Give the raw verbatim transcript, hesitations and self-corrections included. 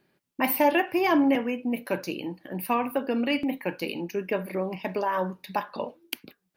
Mae therapi am newid nicotin yn ffordd o gymryd nicotin drwy gyfrwng heblaw tobaco.